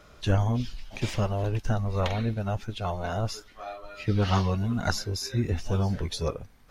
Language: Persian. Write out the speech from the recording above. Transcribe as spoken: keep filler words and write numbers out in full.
جهان که فناوری تنها زمانی به نفع جامعه است که به قوانین اساسی احترام بگذارد.